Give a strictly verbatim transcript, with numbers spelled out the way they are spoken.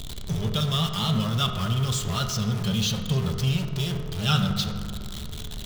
હોટલમાં આ વળના પાણીનો સ્વાદ સહન કરી શકતો નથી તે ભયાનક છે.